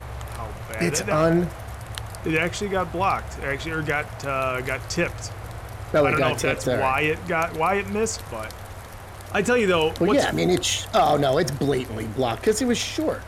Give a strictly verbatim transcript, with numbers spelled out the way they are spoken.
How bad it's it un. It actually got blocked. It actually, or got uh, got tipped. No, I don't know if that's there. why it got why it missed, but I tell you though. Well, yeah, I mean it's. Oh no, it's blatantly blocked because it was short.